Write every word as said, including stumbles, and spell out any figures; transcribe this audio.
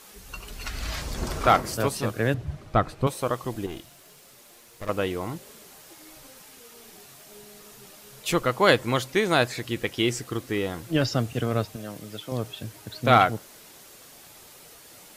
Так, сто сорок... Всем привет. Так, сто сорок рублей. Продаем. Чё, какое? Может, ты знаешь какие-то кейсы крутые? Я сам первый раз на нем зашел вообще. Так, так